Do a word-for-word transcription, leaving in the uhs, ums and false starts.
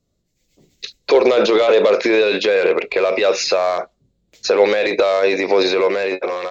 torna a giocare partite del genere, perché la piazza se lo merita, i tifosi se lo meritano,